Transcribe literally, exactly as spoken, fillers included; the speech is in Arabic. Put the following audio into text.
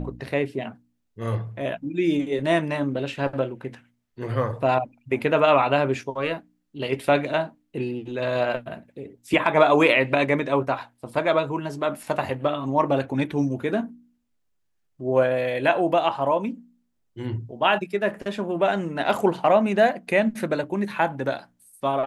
كنت خايف يعني. اه. آه، قالوا لي نام نام بلاش هبل وكده. اها. فبعد كده بقى بعدها بشويه لقيت فجاه ال- آه، في حاجه بقى وقعت بقى جامد قوي تحت. ففجاه بقى كل الناس بقى فتحت بقى انوار بلكونتهم وكده، ولقوا بقى حرامي. امم. وبعد كده اكتشفوا بقى ان اخو الحرامي ده كان في بلكونه حد بقى.